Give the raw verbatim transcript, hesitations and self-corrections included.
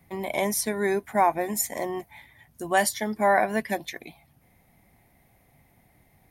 in Seru Province in the western part of the country.